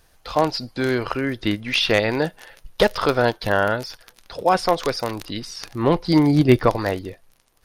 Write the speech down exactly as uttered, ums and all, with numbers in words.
trente-deux rue des Duchesnes, quatre-vingt-quinze, trois cent soixante-dix, Montigny-lès-Cormeilles